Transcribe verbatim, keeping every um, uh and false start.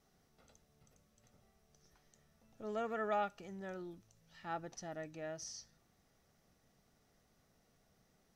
Put a little bit of rock in their habitat, I guess.